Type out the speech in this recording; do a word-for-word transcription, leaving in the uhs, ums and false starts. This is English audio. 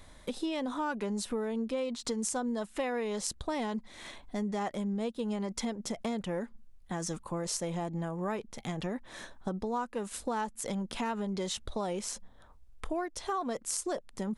he and Hoggins were engaged in some nefarious plan, and that in making an attempt to enter, as of course they had no right to enter, a block of flats in Cavendish Place, poor Talmot slipped and